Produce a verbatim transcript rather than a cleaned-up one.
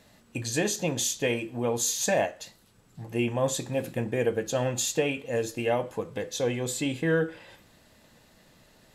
existing state will set the most significant bit of its own state as the output bit. So you'll see here